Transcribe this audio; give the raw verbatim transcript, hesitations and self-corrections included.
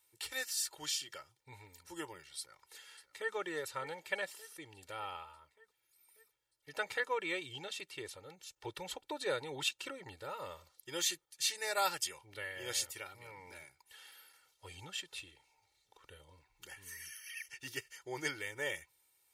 케네스 고 씨가 후기를 보내주셨어요. 캘거리에 사는 케네스입니다. 일단 캘거리의 이너시티에서는 보통 속도 제한이 오십 킬로미터입니다. 이너시 시내라 하지요. 네. 이너시티라 하면. 음. 네. 어, 이너시티 그래요. 네. 음. 이게 오늘 내내